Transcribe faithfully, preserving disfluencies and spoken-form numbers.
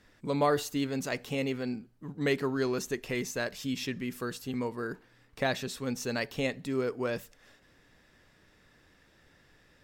Lamar Stevens, I can't even make a realistic case that he should be first team over Cassius Winston. I can't do it with